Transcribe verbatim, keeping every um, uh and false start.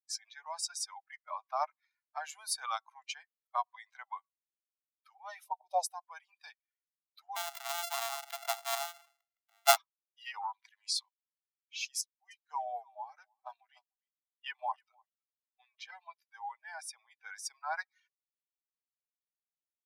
sângeroasă, se opri pe altar, ajunse la cruce, apoi întrebă: Tu ai făcut asta, părinte? Tu ai... Da, eu am trimis-o. Și spui că o omoară? A murit. E moartă. Un geamăt de o neasemuită resemnare